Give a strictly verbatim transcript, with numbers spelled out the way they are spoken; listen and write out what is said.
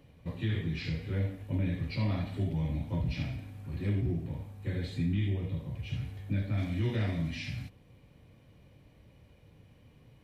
a kérdésekre, amelyek a család fogalma kapcsán, vagy Európa keresztény mi volt a kapcsán, netán a jogállamiság,